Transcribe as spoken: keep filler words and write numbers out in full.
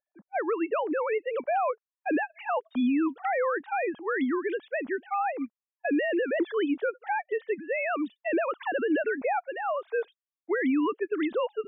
I really don't know anything about, and that helped you prioritize where you were going to spend your time. And then eventually you took practice exams, and that was kind of another gap analysis, where you looked at the results of